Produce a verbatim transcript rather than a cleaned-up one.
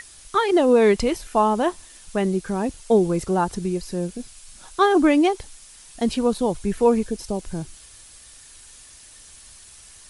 "I know where it is, father," Wendy cried, always glad to be of service. "I'll bring it," and she was off before he could stop her.